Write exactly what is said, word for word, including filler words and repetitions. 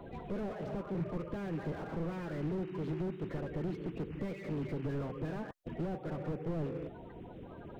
però è stato importante approvare le cosiddette caratteristiche tecniche dell'opera. L'opera può poi